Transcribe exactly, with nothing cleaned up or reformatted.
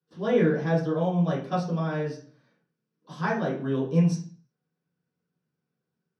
player has their own like customized highlight reel in